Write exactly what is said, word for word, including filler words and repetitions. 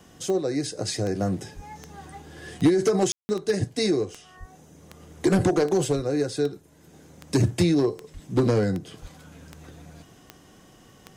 sola y es hacia adelante. Y hoy estamos siendo testigos, que no es poca cosa en la vida ser testigo de un evento.